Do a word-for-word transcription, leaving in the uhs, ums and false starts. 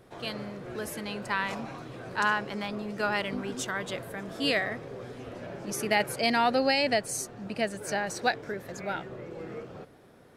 In listening time, um, and then you go ahead and recharge it from here. You see that's in all the way. That's because it's uh, sweat proof as well.